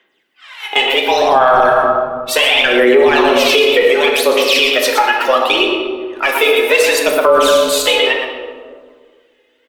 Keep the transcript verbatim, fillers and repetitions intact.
And people are saying, you know, your U I looks cheap, your U X looks cheap, it's kind of clunky. I think this is the first statement